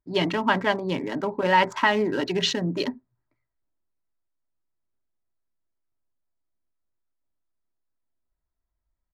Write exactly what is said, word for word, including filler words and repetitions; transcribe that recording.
演《甄嬛传》的演员都回来参与了这个盛典。